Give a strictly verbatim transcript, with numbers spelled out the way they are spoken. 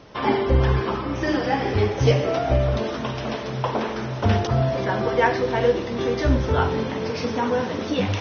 真的在里面剪。咱们国家出台了旅途税政策，这是相关文件。